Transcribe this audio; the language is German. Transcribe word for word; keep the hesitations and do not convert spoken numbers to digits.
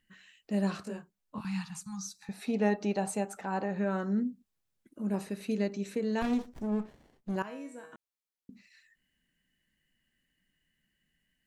Der dachte, oh ja, das muss für viele, die das jetzt gerade hören, oder für viele, die vielleicht so leise